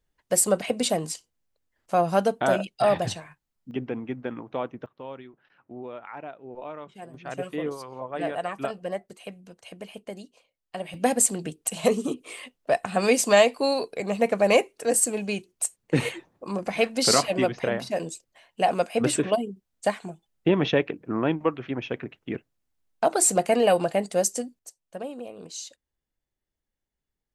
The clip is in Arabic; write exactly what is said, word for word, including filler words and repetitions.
بس ما بحبش انزل، فهذا آه بطريقه بشعه. جدا جدا، وتقعدي تختاري و- وعرق مش وقرف انا ومش مش انا عارف ايه خالص. انا واغير، انا عارفه ان لا. البنات بتحب بتحب الحته دي. انا بحبها بس من البيت يعني. همش معاكم ان احنا كبنات بس من البيت. ما بحبش براحتي ما مستريح. بحبش انزل. لا ما بحبش بس في والله. زحمه. في مشاكل الاونلاين، برضو في مشاكل كتير. اه بس مكان، لو مكان توستد تمام يعني، مش